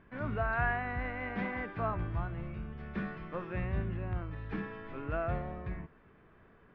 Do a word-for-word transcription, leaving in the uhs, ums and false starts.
Light for money, for vengeance, for love.